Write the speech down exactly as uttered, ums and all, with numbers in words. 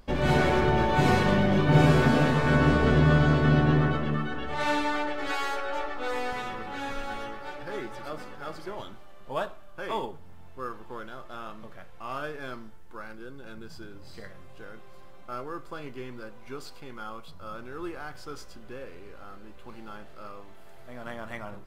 Hey, how's, how's it going? What? Hey, oh. We're recording now. Um, okay. I am Brandon, and this is Jared. Jared. Uh, we're playing a game that just came out uh, in early access today, on the twenty-ninth of... Hang on, hang on, hang on.